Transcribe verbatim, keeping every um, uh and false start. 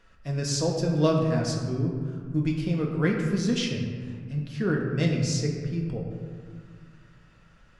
And the Sultan loved Hassebu, who became a great physician and cured many sick people.